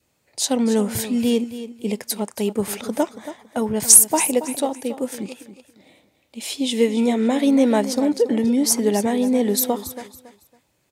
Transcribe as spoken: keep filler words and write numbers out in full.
تشرملوه في الليل الا كنتو غطيبوه في الغدا اولا في الصباح الا كنتو غطيبوه في الليل. Les filles, je vais venir mariner ma viande. Le mieux, c'est de la mariner le soir.